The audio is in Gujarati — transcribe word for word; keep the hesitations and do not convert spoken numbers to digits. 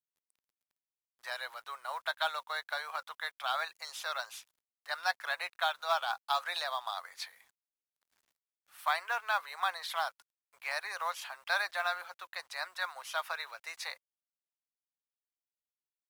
જ્યારે વધુ નવ ટકા લોકોએ કહ્યું હતું કે ટ્રાવેલ ઇન્સ્યોરન્સ તેમના ક્રેડિટ કાર્ડ દ્વારા આવરી લેવામાં આવે છે. ફાઇન્ડરના વીમા નિષ્ણાત ગેરી રોચ હન્ટરે જણાવ્યું હતું કે જેમ જેમ મુસાફરી વધી છે